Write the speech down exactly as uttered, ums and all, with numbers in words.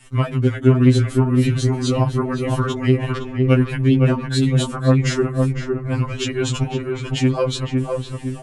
Might have been a good reason for refusing his offer when you first made it, but it could be no excuse for untrue, untrue, and when she has told you that she loves you.